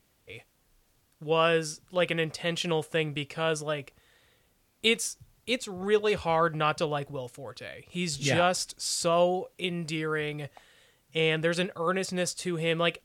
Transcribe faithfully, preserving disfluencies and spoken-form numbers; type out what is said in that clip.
was like an intentional thing because like it's it's really hard not to like Will Forte. He's yeah. just so endearing and there's an earnestness to him. Like